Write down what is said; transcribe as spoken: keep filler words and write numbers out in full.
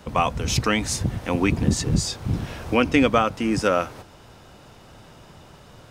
about their strengths and weaknesses. One thing about these uh,